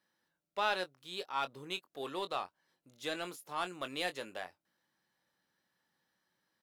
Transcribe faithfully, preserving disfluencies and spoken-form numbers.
भारत गी आधुनिक पोलो दा जन्म स्थान मन्नेआ जंदा ऐ।